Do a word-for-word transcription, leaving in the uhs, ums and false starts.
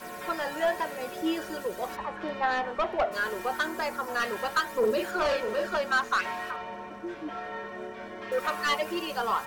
คนละเรื่องกันไหมพี่คือหนูก็คืองานมันก็ปวดงานหนูก็ตั้งใจทำงานหนูก็ตั้งหนูไม่เคยหนูไม่เคยมาสายหนูทำงานได้พี่ดีตลอด